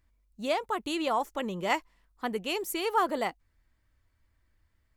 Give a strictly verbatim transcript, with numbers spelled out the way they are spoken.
ஏன்பா டிவிய ஆஃப் பண்ணீங்க? அந்த கேம் சேவ் ஆகல.